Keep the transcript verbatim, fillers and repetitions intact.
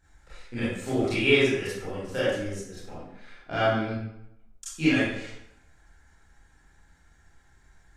you know, forty years at this point, thirty years at this point. Um, you know,